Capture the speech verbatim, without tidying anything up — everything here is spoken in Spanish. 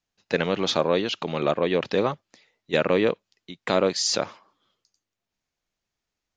tenemos los arroyos como el arroyo Ortega y arroyo Icaroixa.